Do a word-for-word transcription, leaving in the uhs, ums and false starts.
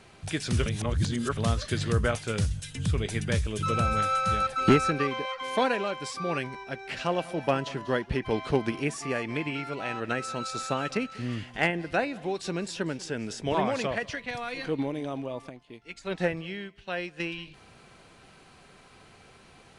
get some different Nike reference because we're about to sort of head back a little bit, aren't we? Yeah. Yes, indeed. Friday Live this morning, a colourful bunch of great people called the S C A Medieval and Renaissance Society, mm. and they've brought some instruments in this morning. Oh, morning, so Patrick, how are you? Good morning, I'm well, thank you. Excellent, and you play the...